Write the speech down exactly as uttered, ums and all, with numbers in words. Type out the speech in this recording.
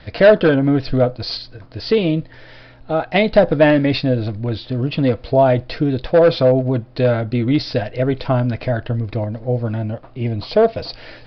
a character to move throughout the, the scene, uh, any type of animation that was originally applied to the torso would uh, be reset every time the character moved over, over an uneven surface.